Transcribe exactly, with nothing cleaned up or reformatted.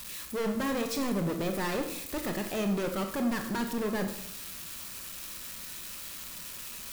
gồm ba bé trai và một bé gái. Tất cả các em đều có cân nặng ba ki lô gam.